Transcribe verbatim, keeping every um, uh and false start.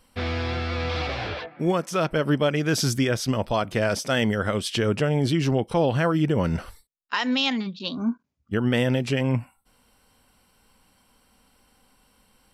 What's up, everybody? This is the S M L Podcast. I am your host, Joe. Joining as usual, Cole. How are you doing? I'm managing. You're managing?